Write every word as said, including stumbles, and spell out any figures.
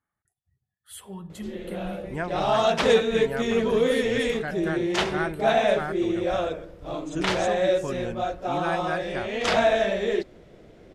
So Jim Kelly क्या दिल की हुई थी कैफियत हम कैसे बताएं